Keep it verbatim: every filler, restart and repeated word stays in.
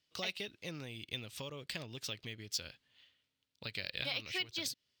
like I, it in the in the photo. It kind of looks like maybe it's a like a. I yeah, it could just. That,